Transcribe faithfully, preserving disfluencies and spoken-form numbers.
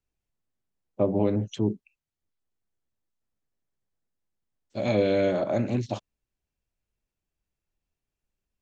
طب هو انتوا آه انقل